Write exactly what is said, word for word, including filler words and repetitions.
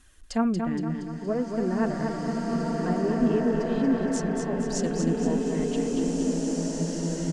Tell me, Tell then, me, what is the matter? I may be able to hint at some hopes, said Wingfold.